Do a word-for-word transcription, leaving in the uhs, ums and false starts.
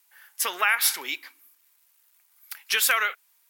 So last week, just out of